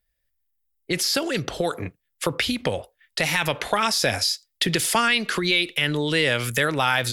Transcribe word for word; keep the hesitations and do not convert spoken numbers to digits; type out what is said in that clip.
It's so important for people to have a process to define, create, and live their lives